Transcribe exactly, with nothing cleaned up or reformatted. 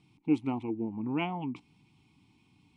There's not a woman around.